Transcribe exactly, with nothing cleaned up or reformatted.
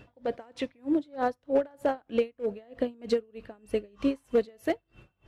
आपको बता चुकी हूँ। मुझे आज थोड़ा सा लेट हो गया है, कहीं मैं ज़रूरी काम से गई थी, इस वजह से